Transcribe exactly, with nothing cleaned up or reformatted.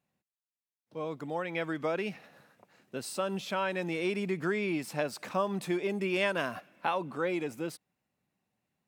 Well, good morning, everybody. The sunshine and the eighty degrees has come to Indiana. How great is this?